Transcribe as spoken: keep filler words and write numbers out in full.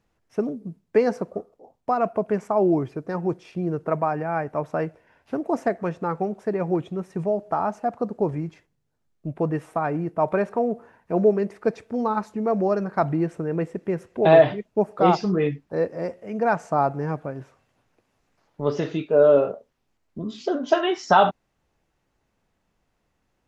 Você não pensa, co- para pra pensar hoje, você tem a rotina, trabalhar e tal, sair. Você não consegue imaginar como que seria a rotina se voltasse à época do Covid, não poder sair e tal. Parece que é um, é um momento que fica tipo um laço de memória na cabeça, né? Mas você pensa, pô, mas como é É, que eu vou é ficar? isso mesmo. É, é- é engraçado, né, rapaz? Você fica. Você, você nem sabe